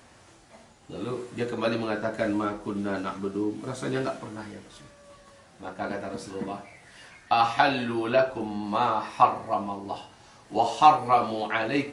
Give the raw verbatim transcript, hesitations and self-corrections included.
Lalu dia kembali mengatakan, ma kunna na'budu, rasanya enggak pernah ya Rasul. Maka kata Rasulullah, ahallu lakum ma harramallah wa harramu alaikum